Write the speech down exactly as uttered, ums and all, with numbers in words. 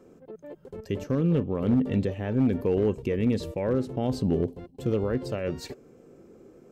They turn the run into having the goal of getting as far as possible to the right side of the screen.